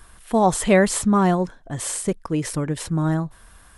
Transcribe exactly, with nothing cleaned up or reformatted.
False Hair smiled, a sickly sort of smile.